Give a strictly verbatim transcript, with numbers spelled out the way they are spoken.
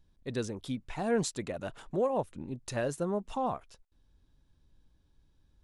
It doesn't keep parents together. More often, it tears them apart.